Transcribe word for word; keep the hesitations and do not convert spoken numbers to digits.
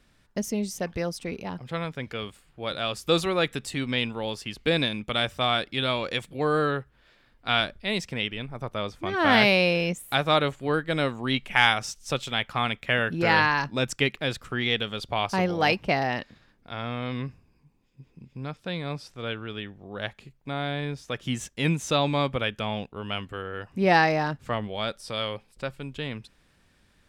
As soon as you said Beale Street, yeah. I'm trying to think of what else. Those were like the two main roles he's been in. But I thought, you know, if we're... Uh, and he's Canadian. I thought that was a fun nice. fact. I thought if we're going to recast such an iconic character, yeah. let's get as creative as possible. I like it. Um, nothing else that I really recognize. Like, he's in Selma, but I don't remember yeah, yeah. from what. So, Stephen James.